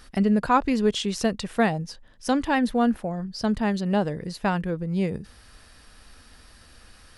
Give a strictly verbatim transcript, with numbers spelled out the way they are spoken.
and in the copies which she sent to friends, sometimes one form, sometimes another, is found to have been used.